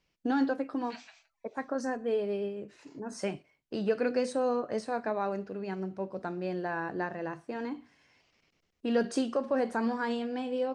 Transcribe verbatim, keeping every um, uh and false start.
¿no? Entonces, como estas cosas de, de- no sé, y yo creo que eso, eso ha acabado enturbiando un poco también la- las relaciones. Y los chicos, pues estamos ahí en medio